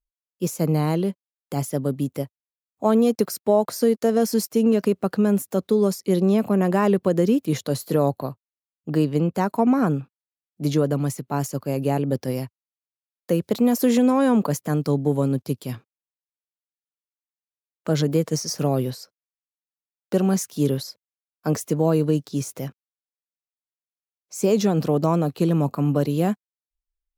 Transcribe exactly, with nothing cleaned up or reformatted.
Į senelį, tęsė babytė. O nie tik spokso į tave sustingę kaip akmens statulos ir nieko negali padaryti iš to strioko. Gaivinti teko man, didžiuodamasi pasakoja gelbėtoja. Taip ir nesužinojom, kas ten tau buvo nutikę. Pažadėtasis rojus. Pirmas skyrius. Ankstyvoji vaikystė. Sėdžiu ant raudono kilimo kambaryje,